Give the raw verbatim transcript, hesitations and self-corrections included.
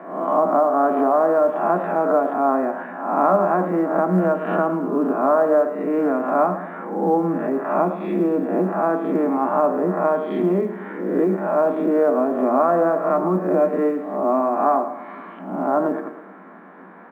Ajaya Tathagataya Arhati Samyak Sambuddhaya Teyata Om Bekachi Bekachi Mahabekachi Bekachi Rajaya Samudyate Swaha.